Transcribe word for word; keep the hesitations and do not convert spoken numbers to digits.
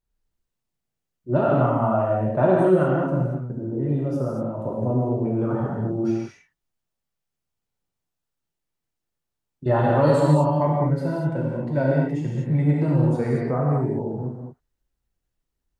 لا ما يعني انت عارف ايه عامة اللي مثلا افضله واللي ما احبوش. يعني الرئيس عمر حرب مثلا انت لما قلت لي عليه انت شدتني جدا وزيدته عندي.